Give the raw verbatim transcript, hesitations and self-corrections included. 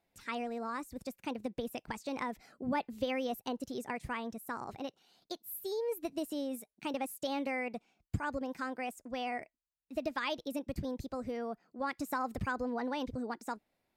entirely lost with just kind of the basic question of what various entities are trying to solve. And it it seems that this is kind of a standard problem in Congress where the divide isn't between people who want to solve the problem one way and people who want to solve